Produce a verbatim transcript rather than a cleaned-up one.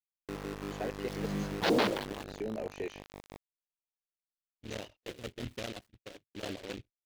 مش عارف يحدث تلفزيون أو شاشة. لا، لكن فعلا لا لا